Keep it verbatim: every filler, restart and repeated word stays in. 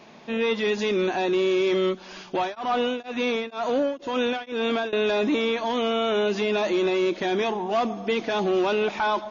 رجز أليم ويرى الذين أوتوا العلم الذي أنزل إليك من ربك هو الحق